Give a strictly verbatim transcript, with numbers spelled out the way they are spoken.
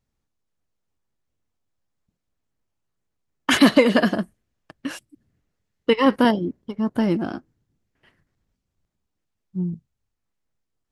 手堅い、手堅いな。うん。